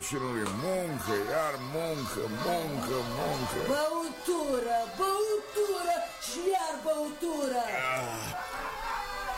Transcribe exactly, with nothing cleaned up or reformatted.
Moncă, iar moncă, moncă, moncă. Băutură, băutură și iar băutură. Ah.